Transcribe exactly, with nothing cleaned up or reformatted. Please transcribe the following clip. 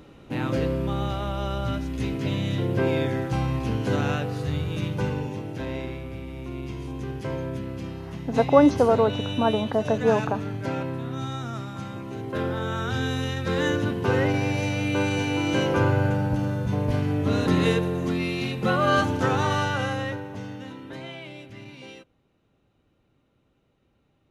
Now it must be ten years since I've seen your face. Закончила ротик, маленькая козелка.